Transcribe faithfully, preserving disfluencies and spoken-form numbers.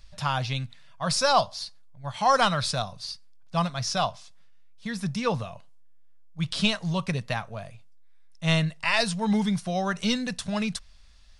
sabotaging ourselves. We're hard on ourselves. I've done it myself. Here's the deal, though. We can't look at it that way. And as we're moving forward into twenty twenty,